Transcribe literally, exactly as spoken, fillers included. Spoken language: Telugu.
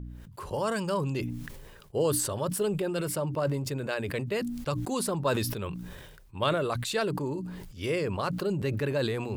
ఘోరంగా ఉంది! ఓ సంవత్సరం కిందట సంపాదించిన దానికంటే తక్కువ సంపాదిస్తున్నాం, మన లక్ష్యాలకు ఏ మాత్రం దగ్గరగా లేము.